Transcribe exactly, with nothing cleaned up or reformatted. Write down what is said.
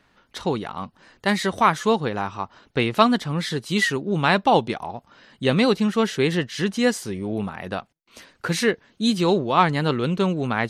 臭氧。但是话说回来哈，北方的城市即使雾霾爆表，也没有听说谁是直接死于雾霾的。可是一九五二年的伦敦雾霾